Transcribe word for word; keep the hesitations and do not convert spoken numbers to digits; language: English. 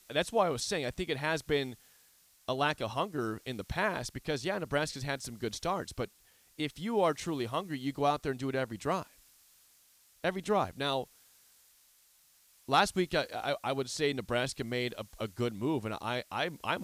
that's why I was saying I think it has been a lack of hunger in the past because, yeah, Nebraska's had some good starts. But if you are truly hungry, you go out there and do it every drive. Every drive. Now, last week I, I, I would say Nebraska made a, a good move, and I, I, I'm